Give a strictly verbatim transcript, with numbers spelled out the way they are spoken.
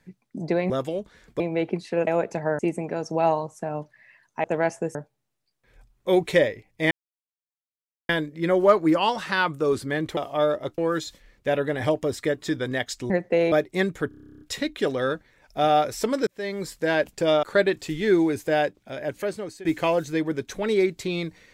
doing level, but making sure that I owe it to her. Season goes well, so I the rest of this. Okay, and and you know what? We all have those mentors, our course that are going to help us get to the next level. But in particular, uh, some of the things that uh, credit to you is that uh, at Fresno City College, they were the twenty eighteen